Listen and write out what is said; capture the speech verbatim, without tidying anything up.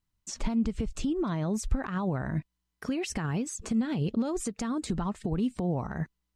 ten to fifteen miles per hour. Clear skies tonight, lows dip down to about forty-four.